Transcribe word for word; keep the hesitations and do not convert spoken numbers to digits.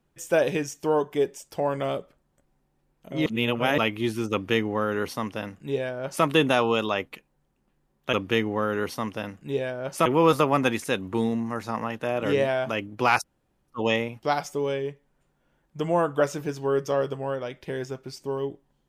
It's that his throat gets torn up. Yeah, Nina Wag like uses a big word or something. Yeah, something that would like, like a big word or something. Yeah. So what was the one that he said? Boom or something like that, or yeah, like blast away. Blast away. The more aggressive his words are, the more it like tears up his throat.